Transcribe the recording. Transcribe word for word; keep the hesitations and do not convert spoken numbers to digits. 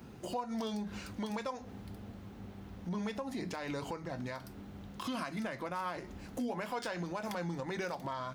คนมึงมึงไม่ต้องมึงไม่ต้องเสียใจเลยคนแบบเนี้ยคือหาที่ไหนก็ได้กูไม่เข้าใจมึงว่าทำไมมึงไม่เดินออกมา